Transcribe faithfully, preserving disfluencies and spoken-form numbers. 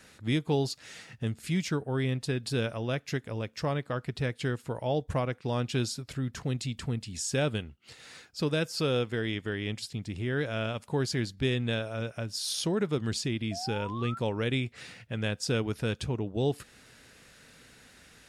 vehicles and future-oriented uh, electric electronic architecture for all product launches through twenty twenty-seven. So that's uh, very, very interesting to hear. Uh, of course, there's been a, a sort of a Mercedes uh, link already, and that's uh, with uh, Toto Wolff.